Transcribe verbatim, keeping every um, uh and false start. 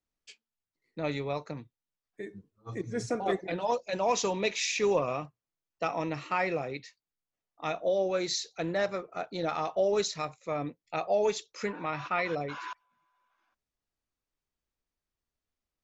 No, you're welcome. It, is this something? Oh, and, all, and also make sure that on the highlight, I always, I never, uh, you know, I always have, um, I always print my highlight